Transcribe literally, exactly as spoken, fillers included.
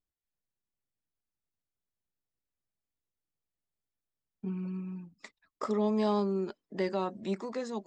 음. 그러면 내가 미국에서